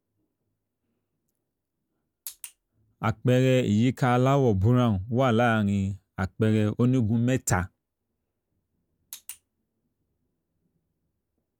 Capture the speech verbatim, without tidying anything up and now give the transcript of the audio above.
Àpẹẹrẹ ìyíká aláwọ̀ brown wà láàárín àpẹẹrẹ onígun mẹ́ta.